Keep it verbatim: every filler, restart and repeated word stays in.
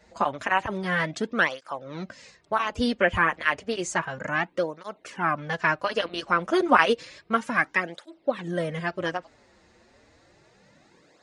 ของคณะทำงานชุดใหม่ของว่าที่ประธานาธิบดีสหรัฐโดนัลด์ทรัมป์นะคะก็ยังมีความเคลื่อนไหวมาฝากกันทุกวันเลยนะคะคุณนัท